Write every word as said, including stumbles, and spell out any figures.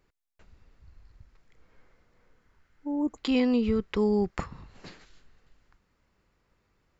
уткин ютуб